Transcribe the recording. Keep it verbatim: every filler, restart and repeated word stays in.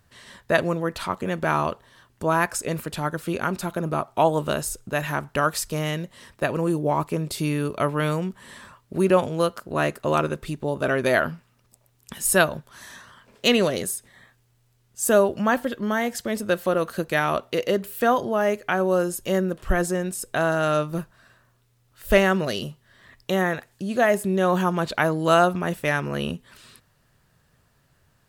that when we're talking about Blacks in photography, I'm talking about all of us that have dark skin, that when we walk into a room, we don't look like a lot of the people that are there. So anyways, so my my experience at the photo cookout, it, it felt like I was in the presence of family. And you guys know how much I love my family.